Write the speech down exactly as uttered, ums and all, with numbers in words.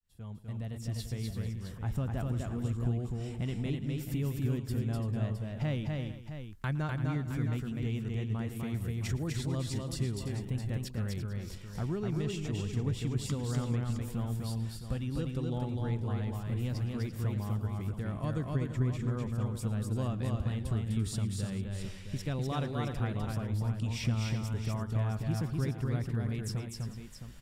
film and that it's his favorite. I thought that was really cool, and it made me feel good to know that, hey, hey, I'm not weird for making Day of the Dead my favorite. George loves it too, and I think that's great. I really miss George. I wish he was still around making films, but he lived a long, great life, and he has a great filmography. There are other great George Romero films that I love and plan to review someday. He's got a lot of great titles like Monkey Shines, The Dark Half. He's a great director who made some